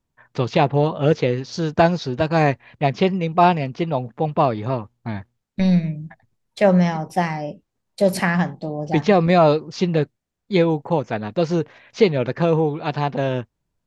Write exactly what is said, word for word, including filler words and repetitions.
走下坡，而且是当时大概两千零八年金融风暴以后，嗯，嗯，就没有再就差很多这样。比较没有新的业务扩展了，都是现有的客户啊，他的